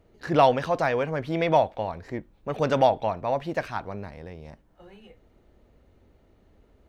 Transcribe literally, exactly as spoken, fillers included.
คือเราไม่เข้าใจว่าทำไมพี่ไม่บอกก่อนคือมันควรจะบอกก่อนเพราะว่าพี่จะขาดวันไหนอะไรเงี้ย